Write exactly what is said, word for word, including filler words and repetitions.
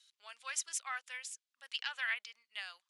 One voice was Arthur's, but the other I didn't know.